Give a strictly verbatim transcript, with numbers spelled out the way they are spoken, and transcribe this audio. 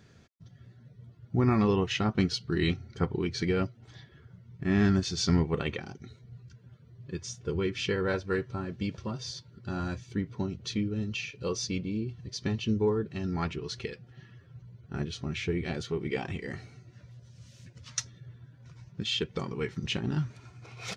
Went on a little shopping spree a couple weeks ago, and this is some of what I got. It's the Waveshare Raspberry Pi B plus, uh, three point two inch L C D expansion board and modules kit. I just want to show you guys what we got here. This shipped all the way from China.